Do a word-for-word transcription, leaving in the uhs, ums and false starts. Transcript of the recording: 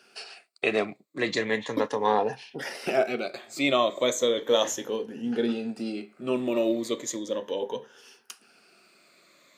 ed è leggermente andato male. eh, beh, sì, no, questo è il classico degli ingredienti non monouso che si usano poco.